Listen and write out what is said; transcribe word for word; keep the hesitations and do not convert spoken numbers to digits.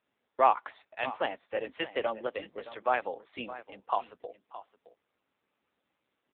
Rocks and plants that insisted on living where survival seemed impossible.